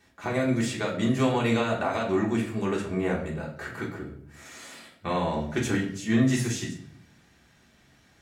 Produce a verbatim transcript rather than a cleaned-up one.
강현구 씨가 민주어머니가 나가 놀고 싶은 걸로 정리합니다. 크크크. 어, 그쵸. 윤지수 씨.